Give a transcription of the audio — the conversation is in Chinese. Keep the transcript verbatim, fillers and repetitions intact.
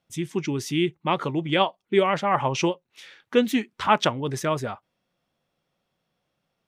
及副主席马可·卢比奥六月二十二号说，根据他掌握的消息啊。